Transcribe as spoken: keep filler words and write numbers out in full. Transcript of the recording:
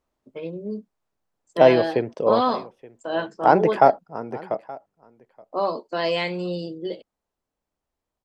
فاهمني؟ ف أيوه فهمت آه. آه، ف فهو عندِك ده حق، عندِك حق. آه، فيعني ل